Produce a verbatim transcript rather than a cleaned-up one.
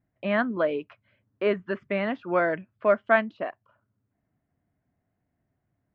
and lake is the Spanish word for friendship.